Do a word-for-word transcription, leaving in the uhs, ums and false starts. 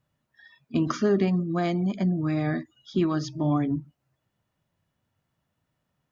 including when and where he was born.